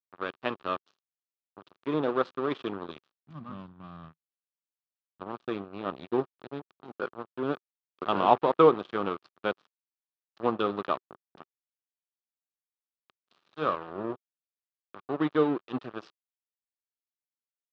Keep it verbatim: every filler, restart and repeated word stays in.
Red handcuffs. Getting a restoration release. Oh, nice. Um, uh, I want to say Neon Eagle, I think. Is that what's doing it? I don't know. I'll, I'll throw it in the show notes. That's one to look out for. So, before we go into this